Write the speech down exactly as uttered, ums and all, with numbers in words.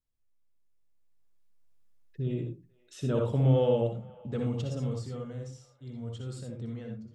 Sí, sino como de muchas emociones y muchos sentimientos.